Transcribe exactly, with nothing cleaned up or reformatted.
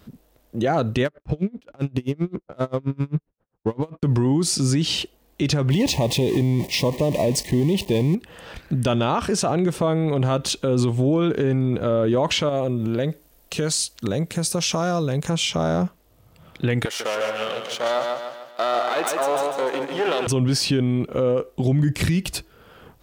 ja der Punkt, an dem ähm, Robert the Bruce sich etabliert hatte in Schottland als König, denn danach ist er angefangen und hat äh, sowohl in äh, Yorkshire und Lancast- Lancastershire, Lancashire, Lancashire, Lancashire äh, als auch äh, in Irland so ein bisschen äh, rumgekriegt